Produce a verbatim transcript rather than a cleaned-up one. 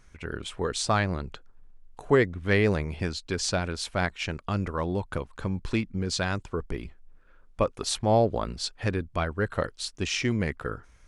visitors were silent, Quig veiling his dissatisfaction under a look of complete misanthropy. But the small ones, headed by Rickarts, the shoemaker,